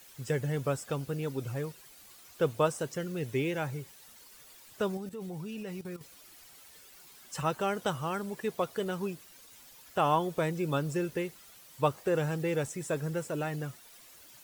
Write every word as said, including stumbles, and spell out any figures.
जॾहिं बस कंपनीअ ॿुधायो त बस अचण में देरि आहे, त मुंहिंजो मुंहुं ई लही वियो, छाकाणि त हाणे मूंखे पक न हुई त आउं पंहिंजी मंज़िल ते वक़्तु रहंदे रसी सघंदसि अलाइ न।